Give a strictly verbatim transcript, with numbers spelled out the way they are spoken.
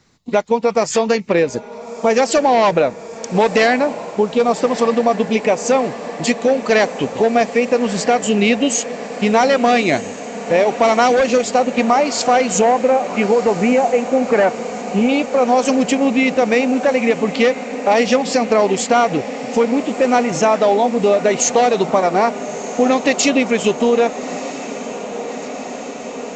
da contratação da empresa. Mas essa é uma obra moderna, porque nós estamos falando de uma duplicação de concreto, como é feita nos Estados Unidos e na Alemanha. É, o Paraná hoje é o estado que mais faz obra de rodovia em concreto. E para nós é um motivo de também muita alegria, porque a região central do estado foi muito penalizada ao longo da, da história do Paraná por não ter tido infraestrutura,